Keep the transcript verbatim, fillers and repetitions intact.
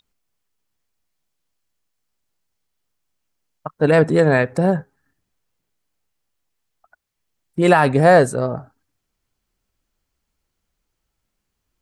اكتر لعبه تقيله انا لعبتها تقيله على الجهاز اه.